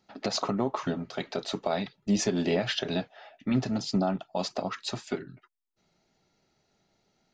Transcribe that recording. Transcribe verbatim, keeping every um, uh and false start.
Das Kolloquium trägt dazu bei, diese Leerstelle im internationalen Austausch zu füllen.